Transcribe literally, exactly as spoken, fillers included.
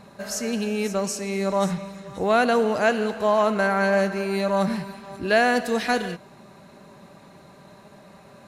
نفسه بصيرة ولو ألقى معاذيره لا تحرك